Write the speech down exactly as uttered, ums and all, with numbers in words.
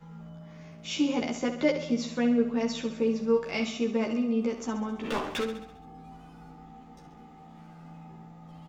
She had accepted his friend request through Facebook as she badly needed someone to talk to.